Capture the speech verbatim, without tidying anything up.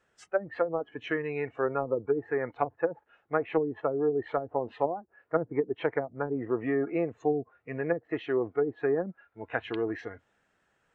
Thanks so much for tuning in for another B C M Tough Test. Make sure you stay really safe on site. Don't forget to check out Matty's review in full in the next issue of B C M, and we'll catch you really soon.